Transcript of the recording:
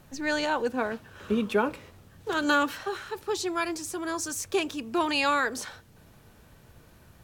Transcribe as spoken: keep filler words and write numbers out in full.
He's really out with her. Are you drunk? Not enough. I've pushed him right into someone else's skanky, bony arms.